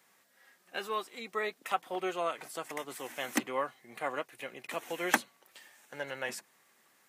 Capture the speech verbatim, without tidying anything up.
as well as e-brake, cup holders, all that good stuff. I love this little fancy door. You can cover it up if you don't need the cup holders. And then a nice